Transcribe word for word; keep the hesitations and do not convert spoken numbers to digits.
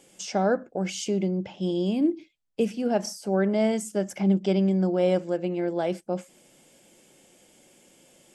sharp or shooting pain, if you have soreness that's kind of getting in the way of living your life before